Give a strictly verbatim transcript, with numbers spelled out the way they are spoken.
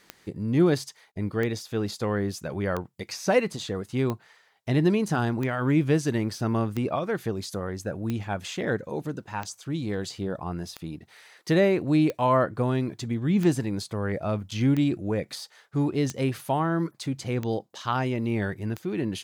newest and greatest Philly stories that we are excited to share with you. And in the meantime, we are revisiting some of the other Philly stories that we have shared over the past three years here on this feed. Today, we are going to be revisiting the story of Judy Wicks, who is a farm-to-table pioneer in the food industry.